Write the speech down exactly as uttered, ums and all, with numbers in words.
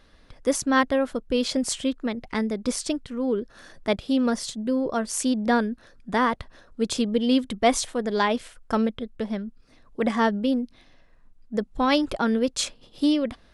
This matter of a patient's treatment and the distinct rule that he must do or see done that which he believed best for the life committed to him would have been the point on which he would